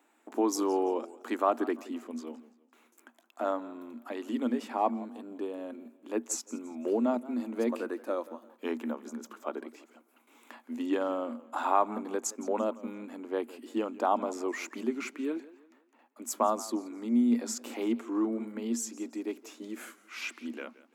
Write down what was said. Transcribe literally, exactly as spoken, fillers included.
Obwohl so Privatdetektiv und so. Ähm, Eileen und ich haben in den letzten Monaten hinweg... Mal Detektiv aufmachen. Ja, genau, wir sind jetzt Privatdetektive. Wir haben in den letzten Monaten hinweg hier und da mal so Spiele gespielt. Und zwar so Mini-Escape-Room-mäßige Detektivspiele.